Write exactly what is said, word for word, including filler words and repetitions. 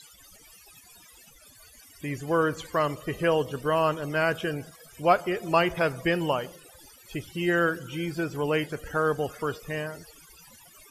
These words from Kahil Gibran, imagine what it might have been like to hear Jesus relate a parable firsthand.